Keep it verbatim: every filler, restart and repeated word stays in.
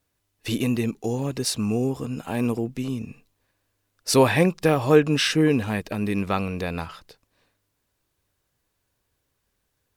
wie in dem Ohr des Mohren ein Rubin, so hängt der holden Schönheit an den Wangen der Nacht.